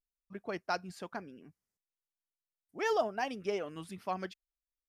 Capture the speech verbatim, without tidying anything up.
coitado em seu caminho. Willow Nightingale nos informa de